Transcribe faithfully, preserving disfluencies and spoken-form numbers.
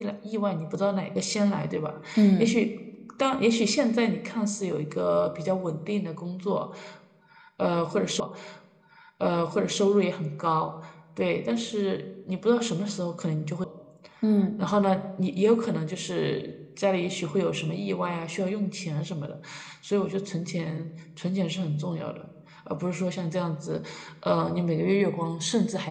意外，你不知道哪个先来，对吧？也嗯许当也许现在你看似有一个比较稳定的工作，呃，或者说呃或者收入也很高，对，但是你不知道什么时候可能你就会。然嗯后呢，你也有可能就是家里也许会有什么意外啊，需要用钱什么的，所以我觉得存钱存钱是很重要的，而不是说像这样子，呃，你每个月月光，甚至还